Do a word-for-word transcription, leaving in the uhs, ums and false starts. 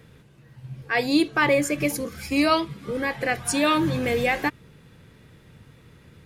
Allí parece que surgió una atracción inmediata